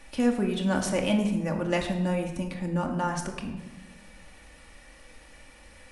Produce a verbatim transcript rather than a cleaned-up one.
Careful you do not say anything that would let her know you think her not nice looking.